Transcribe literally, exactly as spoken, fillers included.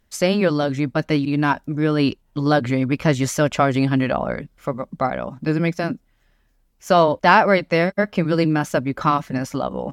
saying you're luxury, but that you're not really luxury because you're still charging one hundred dollars for bridal. Does it make sense? So that right there can really mess up your confidence level.